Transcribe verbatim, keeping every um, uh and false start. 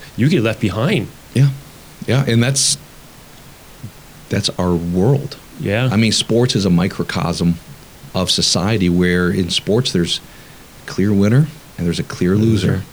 you get left behind. Yeah. Yeah. And that's, that's our world. Yeah. I mean, sports is a microcosm of society where in sports there's a clear winner and there's a clear loser.